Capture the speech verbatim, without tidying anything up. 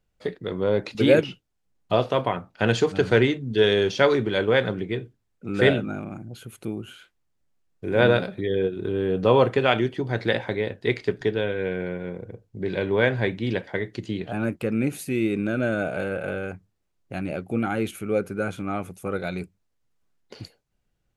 ده بجد؟ كتير. اه طبعا، انا شفت لا فريد آه، شوقي بالالوان قبل كده. لا، فيلم. انا ما شفتوش. لا لا، ال- آه، دور كده على اليوتيوب هتلاقي حاجات، اكتب كده آه، بالالوان هيجيلك حاجات كتير. انا كان نفسي ان انا آه، آه، يعني اكون عايش في الوقت ده عشان اعرف اتفرج عليه.